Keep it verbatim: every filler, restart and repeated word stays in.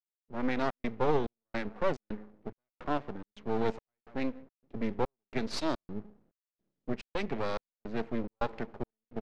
I may not be bold when I am present with confidence, wherewith I think to be bold against some, which think of us as if we walked according to the